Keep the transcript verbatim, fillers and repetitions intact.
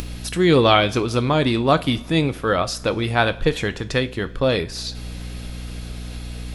Just realize it was a mighty lucky thing for us that we had a pitcher to take your place.